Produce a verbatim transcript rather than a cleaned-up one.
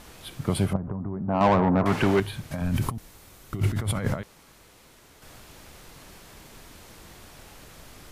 It's because if I don't do it now, I will never do it, and good because I, I